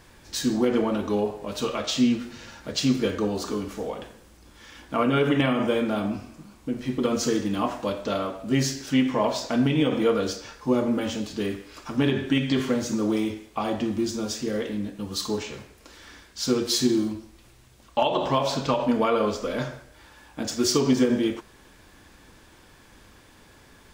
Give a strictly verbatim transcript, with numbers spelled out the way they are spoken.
to where they want to go or to achieve achieve their goals going forward. Now I know every now and then um, maybe people don't say it enough, but uh, these three profs and many of the others who I haven't mentioned today have made a big difference in the way I do business here in Nova Scotia. So to all the profs who taught me while I was there, and to the Sobeys M B A